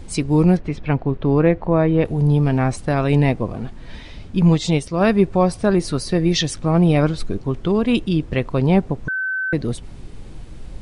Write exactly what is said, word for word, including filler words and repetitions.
sigurnosti spram kulture koja je u njima nastajala i negovana. Imućniji slojevi postali su sve više skloni evropskoj kulturi i preko nje popularnosti